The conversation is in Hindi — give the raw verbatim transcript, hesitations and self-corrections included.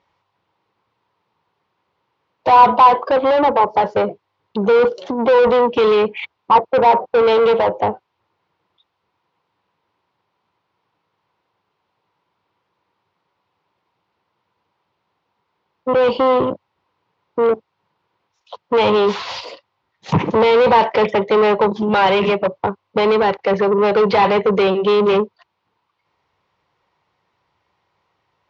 तो आप बात कर लो ना पापा से, दो दो दिन के लिए आपकी बात सुनेंगे पापा। नहीं नहीं, मैं नहीं बात कर सकती, मेरे को मारेंगे पापा, मैं नहीं बात कर सकती, मेरे को जाने तो देंगे ही नहीं।